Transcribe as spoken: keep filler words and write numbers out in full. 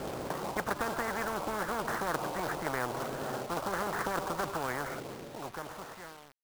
E, portanto, tem havido um conjunto forte de investimentos, um conjunto forte de apoios no campo social.